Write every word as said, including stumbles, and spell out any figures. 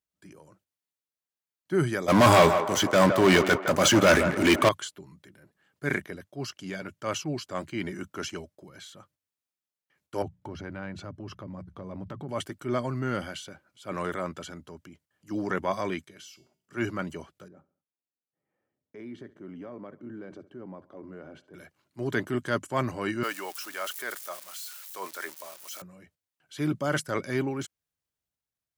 valtioon. Tyhjällä mahalto sitä on tuijotettava syvärin yli kaksituntinen. Perkele kuski jäänyt taas suustaan kiinni ykkösjoukkueessa. Tokko se näin sapuskamatkalla, mutta kovasti kyllä on myöhässä, sanoi Rantasen Topi, juureva alikessu, ryhmänjohtaja. Ei se kyllä Jalmar yleensä työmatkalla myöhästele. Muuten kyllä käy vanhoi yöjuoksujaas kertaamassa, Tonterin Paavo sanoi. Sil pärstäl ei luulisi